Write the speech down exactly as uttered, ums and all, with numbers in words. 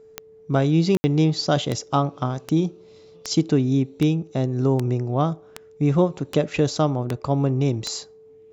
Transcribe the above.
By using names such as Ang Ah Tee, Sitoh Yih Pin and Lou Mee Wah, We Hope to capture Some of The Common Names